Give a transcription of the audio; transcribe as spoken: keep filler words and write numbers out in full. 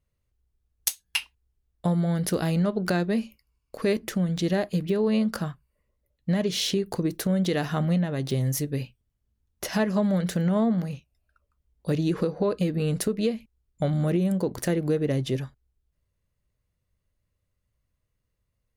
Omuntu aine obugabe kwetungira ebye wenka narishi kubitungira hamwe na bagyenzi be. Tihariho muntu n'omwe orihweho ebintu bye omu muringo gutari gw'ebiragiro.